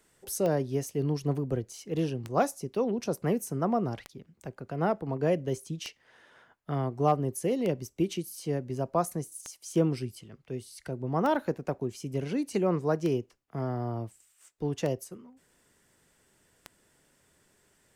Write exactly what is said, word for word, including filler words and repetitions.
Если нужно выбрать режим власти, то лучше остановиться на монархии, так как она помогает достичь а, главной цели – обеспечить э, безопасность всем жителям. То есть, как бы монарх – это такой вседержитель, он владеет, а, в- получается, ну,